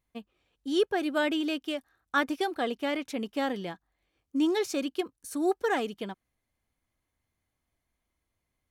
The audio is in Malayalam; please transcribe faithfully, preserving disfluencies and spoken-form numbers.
ഈ പരിപാടിയിലേക്ക് അധികം കളിക്കാരെ ക്ഷണിക്കാറില്ല. നിങ്ങൾ ശരിക്കും സൂപ്പർ ആയിരിക്കണം!